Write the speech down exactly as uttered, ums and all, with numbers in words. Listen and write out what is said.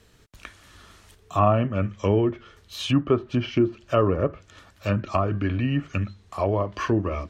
I'm an old superstitious Arab, and I believe in our proverb.